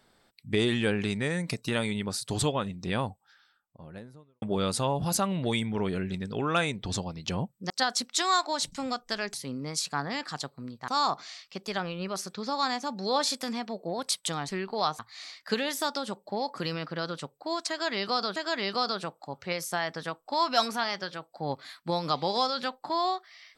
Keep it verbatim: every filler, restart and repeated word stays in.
매일 열리는 개띠랑 유니버스 도서관인데요. 어, 랜선으로 모여서 화상 모임으로 열리는 온라인 도서관이죠. 진짜 집중하고 싶은 것들을 할 수 있는 시간을 가져봅니다. 그래서 개띠랑 유니버스 도서관에서 무엇이든 해보고 집중할 수 들고 와서 글을 써도 좋고 그림을 그려도 좋고 책을 읽어도 책을 읽어도 좋고 필사해도 좋고 명상해도 좋고 무언가 먹어도 좋고